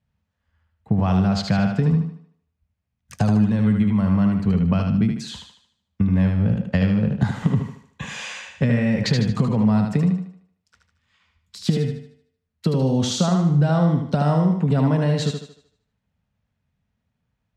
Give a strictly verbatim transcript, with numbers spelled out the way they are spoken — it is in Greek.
Κουβαλάς κάτι. I will never give my money to a bad bitch. Never, ever. ε, εξαιρετικό κομμάτι. Και το Sun Downtown, που για μένα είναι